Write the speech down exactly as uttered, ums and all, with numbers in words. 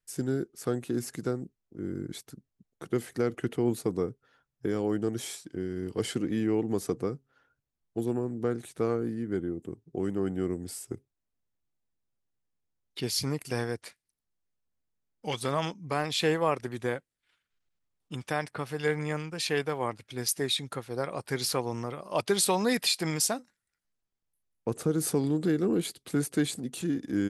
Sini sanki eskiden e, işte grafikler kötü olsa da veya oynanış e, aşırı iyi olmasa da o zaman belki daha iyi veriyordu. Oyun oynuyorum hissi. Kesinlikle evet. O zaman ben şey vardı bir de internet kafelerin yanında şey de vardı. PlayStation kafeler, Atari salonları. Atari salonuna yetiştin mi sen? Atari salonu değil ama işte PlayStation iki